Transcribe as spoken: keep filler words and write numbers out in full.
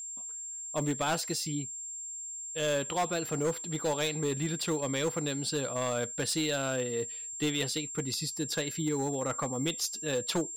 om vi bare skal sige, øh, drop alt fornuft, vi går rent med lille tog og mavefornemmelse, og baserer øh, det vi har set på de sidste tre fire uger, hvor der kommer mindst øh, to